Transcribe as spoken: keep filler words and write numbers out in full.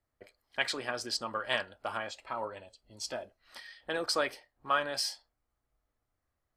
actually has this number n, the highest power in it, instead. And it looks like minus